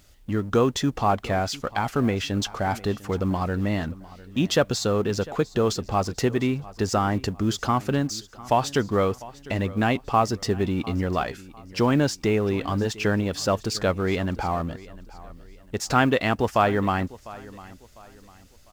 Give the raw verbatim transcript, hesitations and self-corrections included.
your go-to podcast for affirmations crafted for the modern man. Each episode is a quick dose of positivity designed to boost confidence, foster growth, and ignite positivity in your life. Join us daily on this journey of self-discovery and empowerment. It's time to amplify your mind.